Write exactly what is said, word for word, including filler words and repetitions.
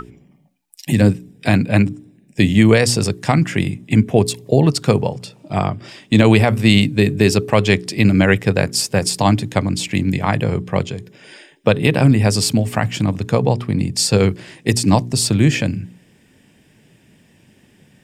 you know, and and the U S as a country imports all its cobalt. Uh, you know, we have the, the there's a project in America that's that's starting to come on stream, the Idaho project, but it only has a small fraction of the cobalt we need. So it's not the solution.